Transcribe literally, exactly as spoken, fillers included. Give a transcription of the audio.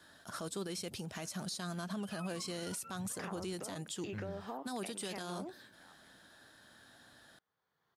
合作的一些品牌厂商，那他们可能会有一些 sponsor 或者一些赞助，那我就觉得